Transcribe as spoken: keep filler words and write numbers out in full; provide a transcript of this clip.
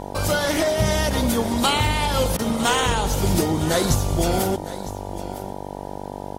ahead and you're miles and miles from your nice boy.